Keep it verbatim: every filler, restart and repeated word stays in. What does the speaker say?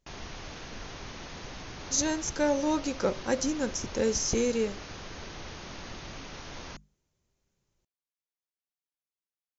женская логика одиннадцатая серия